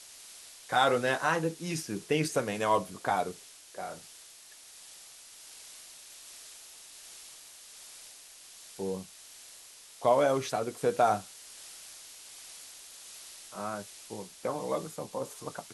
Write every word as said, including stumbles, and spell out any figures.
Caro, né? Ah, isso, tem isso também, né? Óbvio, caro. Caro. Pô. Qual é o estado que você tá? Ah, pô, então logo São Paulo, você falou